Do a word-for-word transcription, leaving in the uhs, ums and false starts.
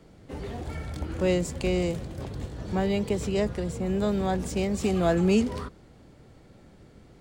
Pues que más bien que siga creciendo, no al cien, sino al mil.